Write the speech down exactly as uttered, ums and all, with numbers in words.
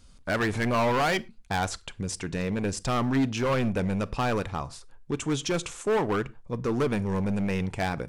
"Everything all right?" asked Mister Damon as Tom rejoined them in the pilot house, which was just forward of the living room in the main cabin.